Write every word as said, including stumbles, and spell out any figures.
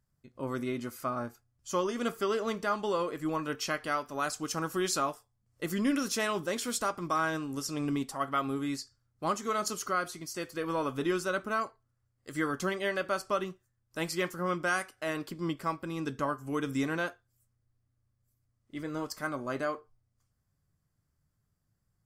over the age of five. So I'll leave an affiliate link down below if you wanted to check out The Last Witch Hunter for yourself. If you're new to the channel, thanks for stopping by and listening to me talk about movies. Why don't you go down and subscribe so you can stay up to date with all the videos that I put out? If you're a returning Internet Best Buddy, thanks again for coming back and keeping me company in the dark void of the internet. Even though it's kind of light out.